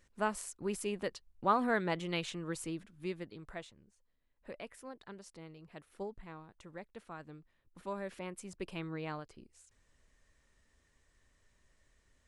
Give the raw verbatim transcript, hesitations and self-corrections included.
Thus, we see that, while her imagination received vivid impressions, her excellent understanding had full power to rectify them before her fancies became realities.